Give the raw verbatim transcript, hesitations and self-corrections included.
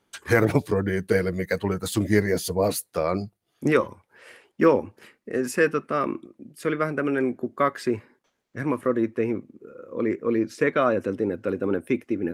hermafrodiiteille, mikä tuli tässä sun kirjassa vastaan. Joo, joo. Se, tota, se oli vähän tämmöinen niin kuin kaksi, hermafrodiitteihin oli, oli sekä ajateltiin, että oli tämmöinen fiktiivinen